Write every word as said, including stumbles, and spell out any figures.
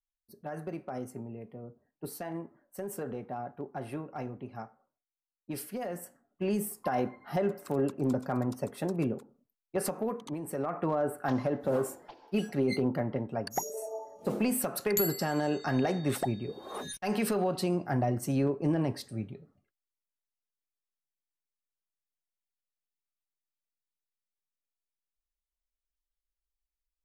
Raspberry Pi simulator to send sensor data to Azure IoT Hub? If yes, please type helpful in the comment section below. Your support means a lot to us and helps us keep creating content like this. So please subscribe to the channel and like this video. Thank you for watching, and I'll see you in the next video.